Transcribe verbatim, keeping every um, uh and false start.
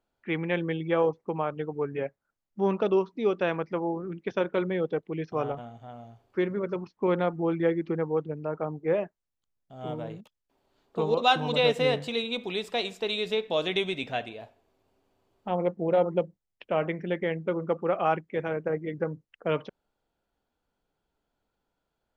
Criminal मिल गया उसको मारने को बोल दिया है। वो उनका दोस्त ही होता है, मतलब वो उनके सर्कल में ही होता है पुलिस हाँ वाला। हाँ हाँ। फिर भी मतलब उसको है ना बोल दिया कि तूने बहुत गंदा काम किया है। हाँ भाई। तो तो तो वो वो, बात वो मुझे मतलब ऐसे ये, अच्छी लगी कि पुलिस का इस तरीके से एक पॉजिटिव भी दिखा दिया। हाँ मतलब पूरा मतलब स्टार्टिंग से लेकर एंड तक उनका पूरा आर्क कैसा रहता है कि एकदम करप्शन